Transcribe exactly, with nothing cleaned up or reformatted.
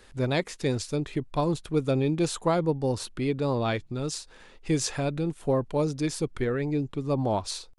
The next instant he pounced with an indescribable speed and lightness, his head and forepaws disappearing into the moss.